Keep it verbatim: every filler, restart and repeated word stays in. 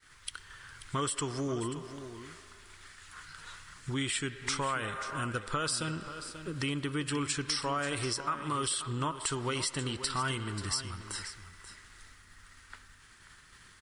Most of all, we should try, and the person, the individual should try his utmost not to waste any time in this month.